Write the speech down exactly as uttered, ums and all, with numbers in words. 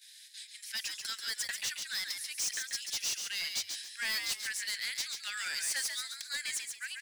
In the federal government's action plan to fix our teacher shortage, Branch President Angela Burrows says while the plan is in great